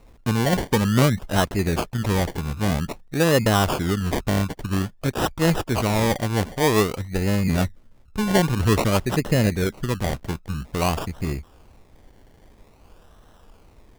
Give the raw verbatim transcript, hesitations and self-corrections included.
In less than a month after this interesting event, Larabashi, in response to the expressed desire of the horror of Delania, presented herself as a candidate for the doctorate in philosophy.